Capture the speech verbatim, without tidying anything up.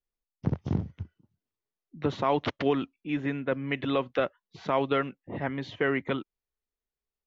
The South Pole is in the middle of the southern hemispherical.